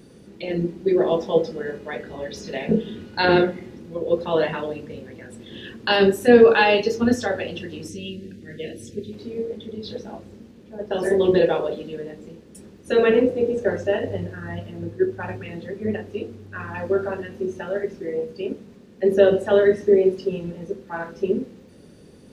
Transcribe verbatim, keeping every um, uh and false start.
and we were all told to wear bright colors today. Um, we'll, we'll call it a Halloween theme, I guess. Um, so I just want to start by introducing our guests. Would you two introduce yourselves? Tell us a little bit about what you do at Etsy. So my name is Nikki Skarstead, and I am a group product manager here at Etsy. Uh, I work on Etsy's seller experience team. And so the seller experience team is a product team.